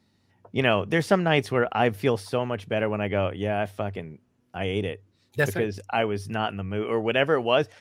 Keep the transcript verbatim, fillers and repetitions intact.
You know, there's some nights where I feel so much better when I go, yeah, I fucking, I ate it That's because right. I was not in the mood or whatever it was.